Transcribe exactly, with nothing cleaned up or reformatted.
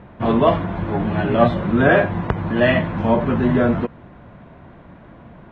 Allah hubungan Allahและและขอปฏิญาณ